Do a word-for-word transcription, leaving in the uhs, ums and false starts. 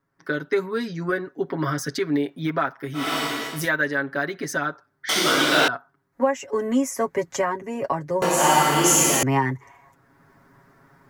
करते हुए यूएन उप महासचिव ने ये बात कही। ज्यादा जानकारी के साथ शिवानी काला। वर्ष उन्नीस सौ पचानवे और दो हजार में